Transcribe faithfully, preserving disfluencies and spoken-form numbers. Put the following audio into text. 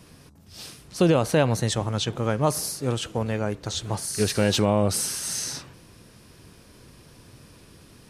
それでは佐山選手の話を伺います。よろしくお願いいたします。よろしくお願いします。